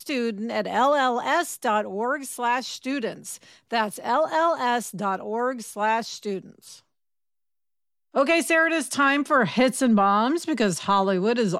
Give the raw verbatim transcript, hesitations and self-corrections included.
student at L L S dot org slash students. That's L L S dot org slash students. Okay, Sarah, it is time for Hits and Bombs because Hollywood is